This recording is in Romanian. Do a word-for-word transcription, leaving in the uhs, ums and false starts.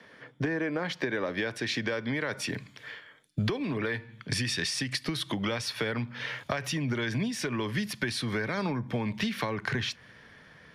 de renaștere la viață și de admirație. Domnule, zise Sixtus cu glas ferm, ați îndrăznit să loviți pe suveranul pontif al creștinilor.